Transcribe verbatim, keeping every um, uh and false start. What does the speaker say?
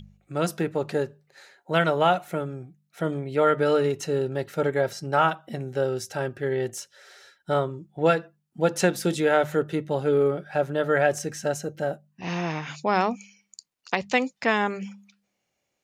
most people could learn a lot from from your ability to make photographs not in those time periods. Um, what what tips would you have for people who have never had success at that? Uh, well, I think um,